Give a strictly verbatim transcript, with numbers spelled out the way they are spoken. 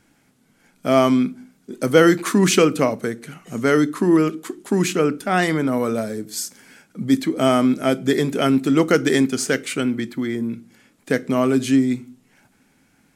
Um, a very crucial topic, a very cru cr crucial time in our lives, um, at the and to look at the intersection between technology